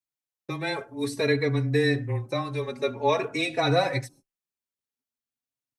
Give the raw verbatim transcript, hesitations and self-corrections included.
तो मैं उस तरह के बंदे ढूंढता हूँ जो मतलब, और एक आधा